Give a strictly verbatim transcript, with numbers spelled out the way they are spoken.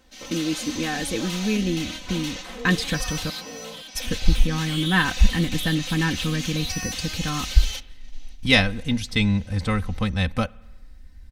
in recent years. It was really the antitrust authority that put P P I on the map, and it was then the financial regulator that took it up. Yeah, interesting historical point there. But